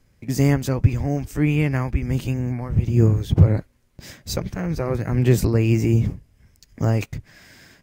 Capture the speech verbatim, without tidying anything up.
exams, I'll be home free and I'll be making more videos. But sometimes I was, I'm just lazy. Like,